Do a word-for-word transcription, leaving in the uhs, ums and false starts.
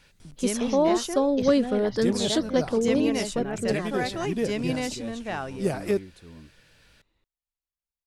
His whole soul wavered and shook like a wind swept through. Diminution and value. Yeah, it.